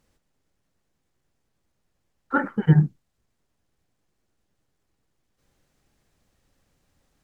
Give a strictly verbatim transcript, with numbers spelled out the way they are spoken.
Por quê?